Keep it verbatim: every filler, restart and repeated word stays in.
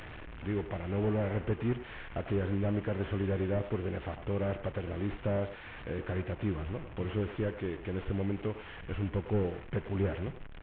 Digo, para no volver a repetir aquellas dinámicas de solidaridad pues benefactoras, paternalistas, eh, caritativas, ¿no? Por eso decía que, que en este momento es un poco peculiar, ¿no?